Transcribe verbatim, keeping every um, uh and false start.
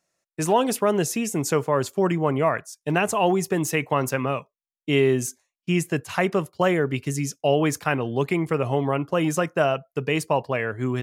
His longest run this season so far is forty-one yards. And that's always been Saquon's M O, is he's the type of player, because he's always kind of looking for the home run play. He's like the, the baseball player who